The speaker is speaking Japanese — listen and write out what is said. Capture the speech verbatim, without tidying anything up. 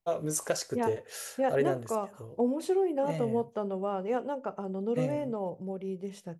あ、難しくいや、て、いや、あれなんですけなんかど。面白いなと思ええ、ったのは、いや、なんかあのノルウェーええ、の森でしたっ